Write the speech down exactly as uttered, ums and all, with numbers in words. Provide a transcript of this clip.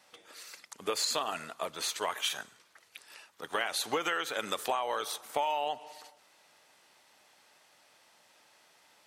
the son of destruction. The grass withers and the flowers fall,